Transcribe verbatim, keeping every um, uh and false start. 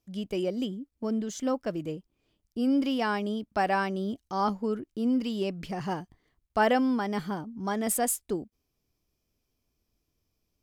ಗೀತೆಯಲ್ಲಿ ಒಂದು ಶ್ಲೋಕವಿದೆ ಇಂದ್ರಿಯಾಣಿ ಪರಾಣಿ ಆಹುರ್ ಇಂದ್ರಿಯೇಭ್ಯಃ ಪರಂ ಮನಃ ಮನಸಸ್ತು